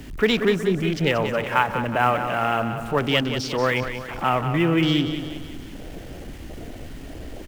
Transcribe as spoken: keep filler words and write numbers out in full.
pretty grisly details like happen about um, before the end of the story. Uh, really